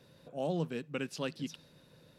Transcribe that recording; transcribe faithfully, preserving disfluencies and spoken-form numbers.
all of it, but it's like it's, you